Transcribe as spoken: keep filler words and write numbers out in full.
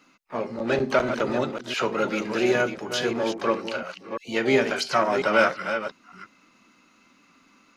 El moment tan temut sobrevindria potser molt prompte, i havia d'estar a la taverna.